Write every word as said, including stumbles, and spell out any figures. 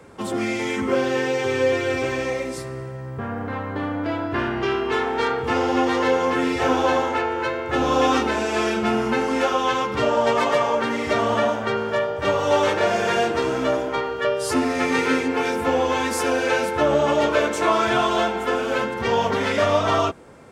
We raise Gloria, Hallelujah, Gloria, Hallelujah. Sing with voices bold and triumphant, Gloria.